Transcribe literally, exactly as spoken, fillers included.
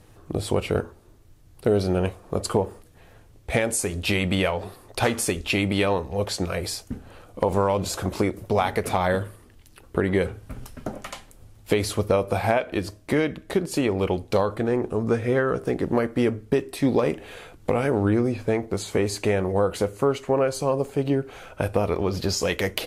The sweatshirt. There isn't any. That's cool. Pants say J B L. Tights say J B L and looks nice. Overall, just complete black attire. Pretty good. Face without the hat is good. Could see a little darkening of the hair. I think it might be a bit too light, but I really think this face scan works. At first, when I saw the figure, I thought it was just like a